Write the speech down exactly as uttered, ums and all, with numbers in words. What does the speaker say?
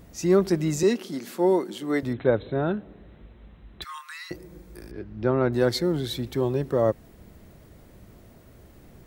Si on te disait qu'il faut jouer du clavecin, tourner dans la direction où je suis tourné par